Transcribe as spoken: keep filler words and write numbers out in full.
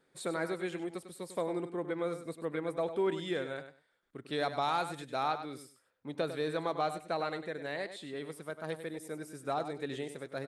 eu vejo muitas pessoas falando no problemas, nos problemas da autoria, né? Porque a base de dados, muitas vezes, é uma base que está lá na internet, e aí você vai estar referenciando esses dados, a inteligência vai estar